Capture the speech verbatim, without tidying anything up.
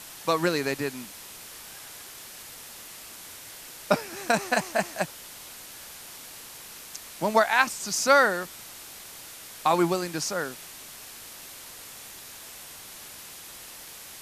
But really, they didn't. When we're asked to serve, are we willing to serve?